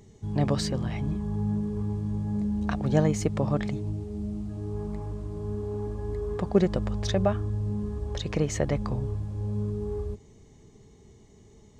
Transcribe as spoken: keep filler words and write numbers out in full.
nebo si lehni a udělej si pohodlí. Pokud je to potřeba, přikryj se dekou.